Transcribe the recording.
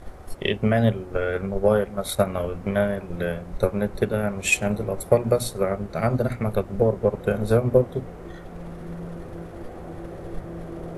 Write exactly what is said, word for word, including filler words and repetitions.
إدمان الموبايل مثلا أو إدمان الإنترنت ده مش عند الأطفال بس، ده عند عندنا إحنا ككبار برضه، يعني زمان برضه.